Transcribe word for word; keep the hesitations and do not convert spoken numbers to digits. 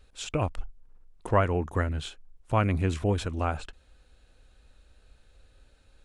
"Stop!" cried Old Grannis, finding his voice at last.